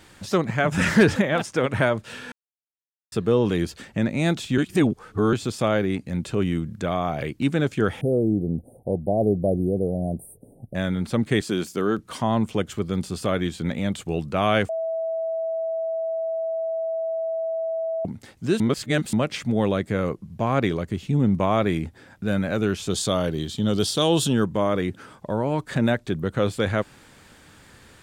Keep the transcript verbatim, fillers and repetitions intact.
don't have ants don't have abilities. And ants, you're in society until you die, even if you're harried and are bothered by the other ants. And in some cases, there are conflicts within societies, and ants will die. This is much more like a body, like a human body, than other societies. You know, the cells in your body are all connected because they have